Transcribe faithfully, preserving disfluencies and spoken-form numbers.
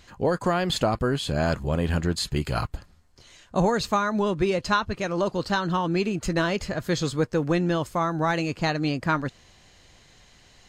or Crime Stoppers at one eight hundred speak up. A horse farm will be a topic at a local town hall meeting tonight. Officials with the Windmill Farm Riding Academy in conversation